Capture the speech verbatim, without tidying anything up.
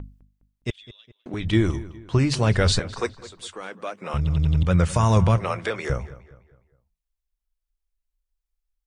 If we do, please like us and click the subscribe button on and the follow button on Vimeo.